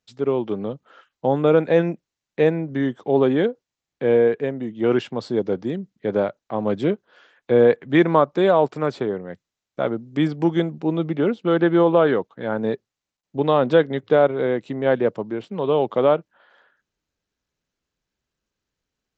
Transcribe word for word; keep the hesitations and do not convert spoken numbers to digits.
olduğunu, onların en en büyük olayı, eee, en büyük yarışması ya da diyeyim ya da amacı, eee, bir maddeyi altına çevirmek. Tabii biz bugün bunu biliyoruz. Böyle bir olay yok. Yani bunu ancak nükleer, eee, kimyayla yapabilirsin. O da o kadar